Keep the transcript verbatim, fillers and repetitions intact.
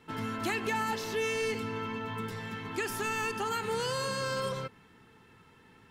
Quel gâchis que ce ton amour.